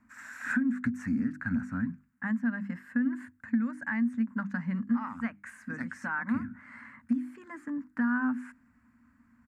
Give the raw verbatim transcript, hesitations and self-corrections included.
fünf gezählt, kann das sein? eins, zwei, drei, vier, fünf plus eins liegt noch da hinten. Ah, sechs, würde ich sagen. Okay. Wie viele sind da